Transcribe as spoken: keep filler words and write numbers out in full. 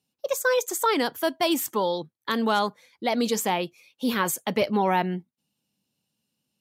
he decides to sign up for baseball. And, well, let me just say, he has a bit more um,